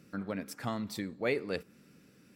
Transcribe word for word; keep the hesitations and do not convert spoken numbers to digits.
when it's come to weightlifting.